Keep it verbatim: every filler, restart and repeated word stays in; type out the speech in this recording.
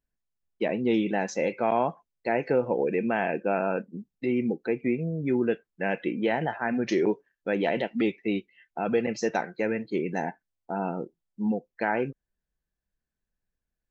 giải nhì là sẽ có cái cơ hội để mà uh, đi một cái chuyến du lịch uh, trị giá là hai mươi triệu, và giải đặc biệt thì uh, bên em sẽ tặng cho bên chị là uh, một cái